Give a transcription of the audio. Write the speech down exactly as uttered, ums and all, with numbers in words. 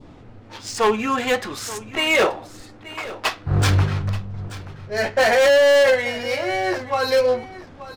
So you here to steal? Steal. There he is, my little